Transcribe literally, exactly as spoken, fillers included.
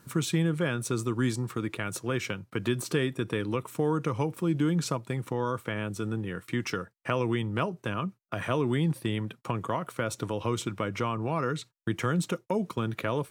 unforeseen events as the reason for the cancellation, but did state that they look forward to hopefully doing something for our fans in the near future. Halloween Meltdown, a Halloween-themed punk rock festival hosted by John Waters, returns to Oakland, California